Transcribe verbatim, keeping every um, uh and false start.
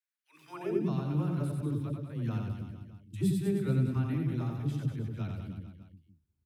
انہوں نے پالوا رسم الخط تیار کی جس سے گرنتھا نے ملا کے شکست کی۔